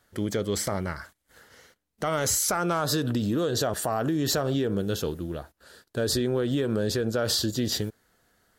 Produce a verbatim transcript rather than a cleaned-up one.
都叫做萨那。当然萨那是理论上法律上也门的首都啦，但是因为也门现在实际情